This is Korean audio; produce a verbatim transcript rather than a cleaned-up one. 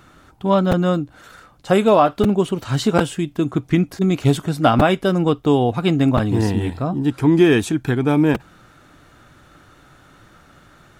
또 하나는 자기가 왔던 곳으로 다시 갈 수 있던 그 빈틈이 계속해서 남아있다는 것도 확인된 거 아니겠습니까? 네. 이제 경계 실패, 그다음에